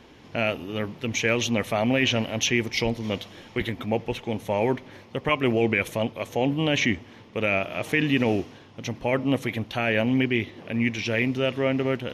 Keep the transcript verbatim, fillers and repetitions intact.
uh, their, themselves and their families and, and see if it's something that we can come up with going forward. There probably will be a, fun, a funding issue, but uh, I feel, you know, it's important if we can tie in maybe a new design to that roundabout.